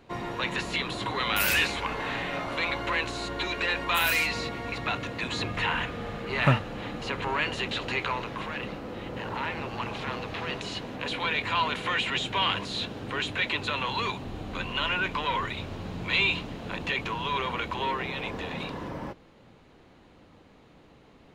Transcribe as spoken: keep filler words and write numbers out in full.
Like to see him squirm out of this one. Fingerprints, two dead bodies. He's about to do some time. Yeah, huh. Except forensics will take all the credit. And I'm the one who found the prints. That's why they call it first response. First pickings on the loot, but none of the glory. Me, I'd take the loot over the glory any day.